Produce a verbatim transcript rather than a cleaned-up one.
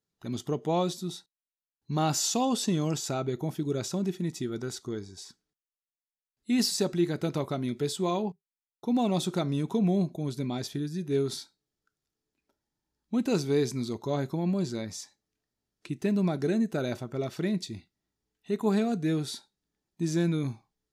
temos propósitos, mas só o Senhor sabe a configuração definitiva das coisas. Isso se aplica tanto ao caminho pessoal, como ao nosso caminho comum com os demais filhos de Deus. Muitas vezes nos ocorre como a Moisés, que tendo uma grande tarefa pela frente, recorreu a Deus, dizendo: